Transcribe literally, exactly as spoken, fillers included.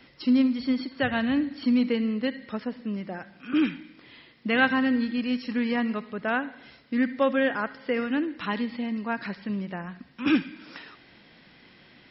주님 지신 십자가는 짐이 된 듯 벗었습니다. 내가 가는 이 길이 주를 위한 것보다 율법을 앞세우는 바리새인과 같습니다.